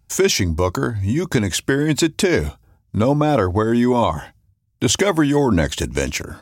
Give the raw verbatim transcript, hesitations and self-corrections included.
Fishing Booker, you can experience it too, no matter where you are. Discover your next adventure